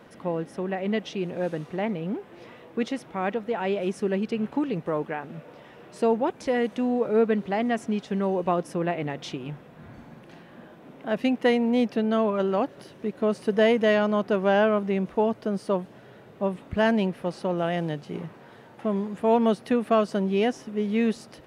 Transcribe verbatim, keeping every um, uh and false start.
It's called Solar Energy in Urban Planning, which is part of the I E A Solar Heating and Cooling Program. So what uh, do urban planners need to know about solar energy? I think they need to know a lot, because today they are not aware of the importance of, of planning for solar energy. From, for almost two thousand years we used